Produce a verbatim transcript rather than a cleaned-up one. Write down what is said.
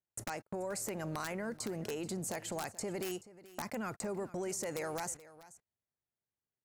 by coercing a minor to engage in sexual activity. Back in October, police say they arrested